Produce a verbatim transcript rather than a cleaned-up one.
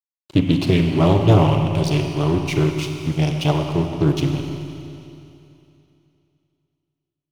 He became well known as a low church evangelical clergyman.